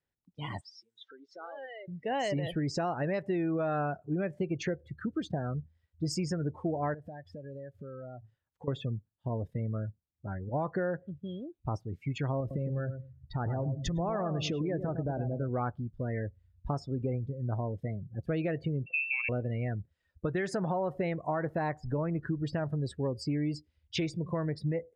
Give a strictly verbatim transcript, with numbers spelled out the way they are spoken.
Yes. Seems pretty solid. Good. Seems pretty solid. I may have to, uh, we might have to take a trip to Cooperstown to see some of the cool artifacts that are there for, uh, of course, from Hall of Famer Larry Walker, mm-hmm. possibly future Hall of Famer Todd Helton. Tomorrow on the show, we got to talk about another Rocky player possibly getting to, in the Hall of Fame. That's why you got to tune in at eleven a.m. But there's some Hall of Fame artifacts going to Cooperstown from this World Series. Chase McCormick's mitt